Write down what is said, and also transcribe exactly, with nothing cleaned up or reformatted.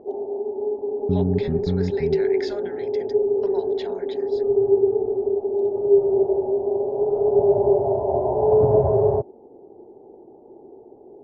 Hopkins was later exonerated of all charges.